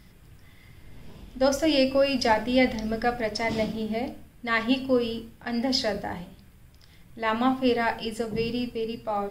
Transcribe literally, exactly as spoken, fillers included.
दोस्तों, ये कोई जाति या धर्म का प्रचार नहीं है, ना ही कोई अंधश्रद्धा है। लामा फेरा is a very very powerful